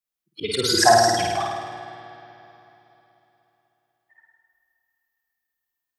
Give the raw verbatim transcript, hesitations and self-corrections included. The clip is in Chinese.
也就是三十平方。